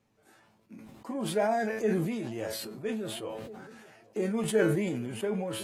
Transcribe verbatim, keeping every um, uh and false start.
cruzar ervilhas, veja só. E no jardim, nós